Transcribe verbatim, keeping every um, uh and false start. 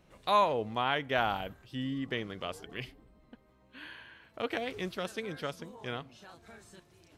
Oh my god. He Baneling busted me. Okay, interesting, interesting, you know.